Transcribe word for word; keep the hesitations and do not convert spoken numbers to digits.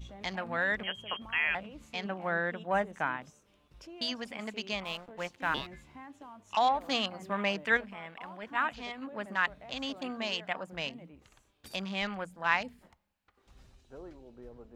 And the Word was God, and the Word was God. He was in the beginning with God. All things were made through him, and without him was not anything made that was made. In him was life. Billy will be able to